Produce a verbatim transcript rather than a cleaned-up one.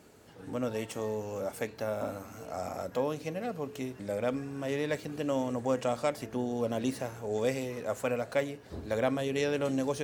Bueno, de hecho afecta a, a todo en general porque la gran mayoría de la gente no, no puede trabajar. Si tú analizas o ves afuera de las calles, la gran mayoría de los negocios